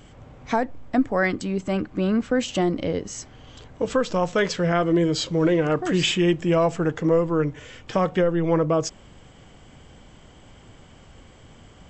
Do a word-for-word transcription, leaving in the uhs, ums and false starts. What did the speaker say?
How important do you think being first gen is? Well, first off, thanks for having me this morning. I appreciate the offer to come over and talk to everyone about